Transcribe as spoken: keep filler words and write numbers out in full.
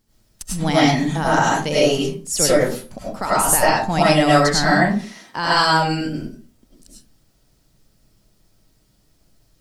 when uh, they sort of cross that point of no return. Um,